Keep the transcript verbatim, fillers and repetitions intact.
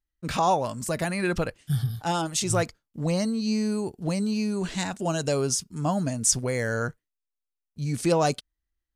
columns. Like I needed to put it. Um, she's like, when you when you have one of those moments where you feel like